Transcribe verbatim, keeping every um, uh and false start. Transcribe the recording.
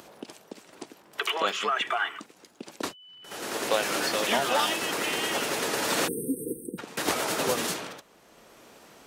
Deploying flashbang. Deploying myself.